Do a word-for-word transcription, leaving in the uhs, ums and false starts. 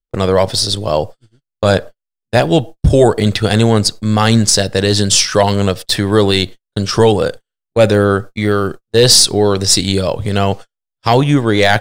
another office as well. Mm-hmm. But that will pour into anyone's mindset that isn't strong enough to really control it, whether you're this or the C E O. You know, how you react